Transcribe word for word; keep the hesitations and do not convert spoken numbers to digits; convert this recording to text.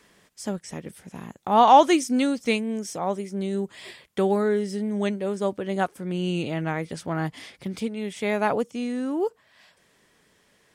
So excited for that. All, all these new things, all these new doors and windows opening up for me. And I just want to continue to share that with you.